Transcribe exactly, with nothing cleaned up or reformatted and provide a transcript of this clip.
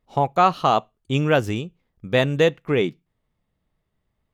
শঁকা সাপ ইংৰাজী banded krait